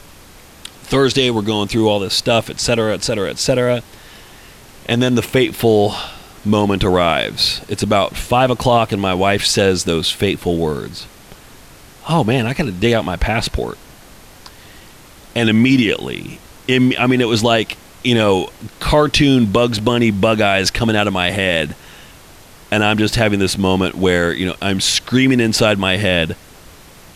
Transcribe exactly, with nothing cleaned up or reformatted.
Thursday, we're going through all this stuff, et cetera, et cetera, et cetera. And then the fateful moment arrives. It's about five o'clock, and my wife says those fateful words. Oh, man, I got to dig out my passport. And immediately, im- I mean, it was like, you know, cartoon Bugs Bunny bug eyes coming out of my head. And I'm just having this moment where, you know, I'm screaming inside my head,